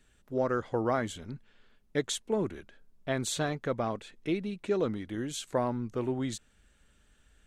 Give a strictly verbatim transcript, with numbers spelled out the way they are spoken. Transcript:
Deepwater Horizon exploded and sank about eighty kilometers from the Louisiana.